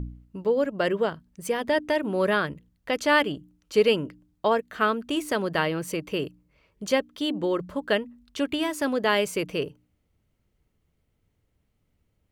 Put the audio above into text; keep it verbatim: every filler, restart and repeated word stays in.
बोरबरुआ ज़्यादातर मोरान, कचारी, चिरिंग और खामती समुदायों से थे, जबकि बोरफुकन चुटिया समुदाय से थे।